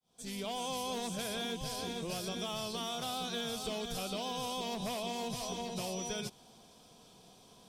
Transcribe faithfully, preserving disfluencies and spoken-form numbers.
سیاهت والقمر ذو طلاها نازل